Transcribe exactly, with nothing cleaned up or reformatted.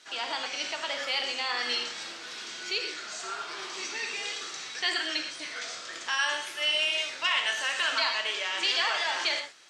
Ya, o sea, no tienes que aparecer ni nada, ni... ¿Sí? ¿Sabes? Ah, sí. Bueno, ¿sabes con la mascarilla? Sí, ya, ya, sí.